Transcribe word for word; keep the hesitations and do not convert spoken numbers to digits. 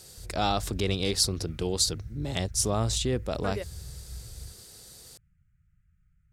uh, for getting excellent endorsed at Mats last year, but like. Okay.